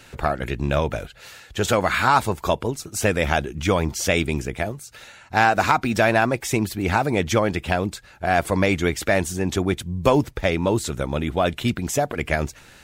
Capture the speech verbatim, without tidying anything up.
the partner didn't know about. Just over half of couples say they had joint savings accounts. Uh, the happy dynamic seems to be having a joint account uh, for major expenses into which both pay most of their money while keeping separate accounts